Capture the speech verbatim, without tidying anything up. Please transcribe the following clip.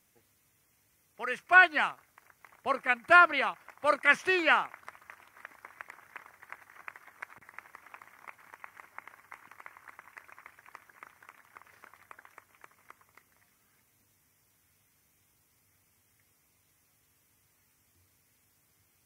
por España, por Cantabria, por Castilla.